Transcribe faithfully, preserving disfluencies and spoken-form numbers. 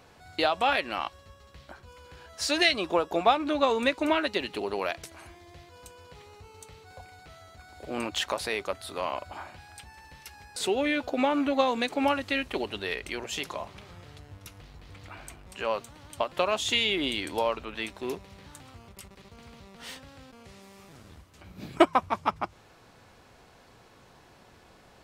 やばいな。すでにこれコマンドが埋め込まれてるってこと？これこの地下生活がそういうコマンドが埋め込まれてるってことでよろしいか？じゃあ新しいワールドでいく？